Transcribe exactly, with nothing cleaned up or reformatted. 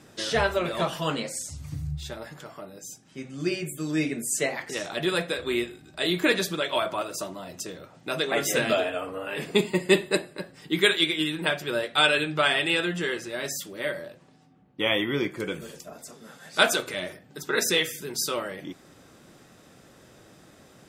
Chandler Cajones. Chandler Cajones. He leads the league in sacks. Yeah, I do like that we... Uh, you could have just been like, oh, I bought this online, too. Nothing would have said... I did buy it online. you, could, you, you didn't have to be like, oh, I didn't buy any other jersey. I swear it. Yeah, you really could have. That's okay. It's better safe than sorry.